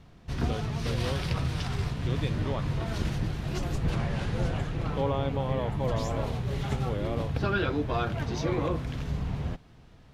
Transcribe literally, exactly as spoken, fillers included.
人人有有点乱。哆啦 A 梦 ，Hello， 扣了 ，Hello， 轻轨 ，Hello。上面两五百，几千盒。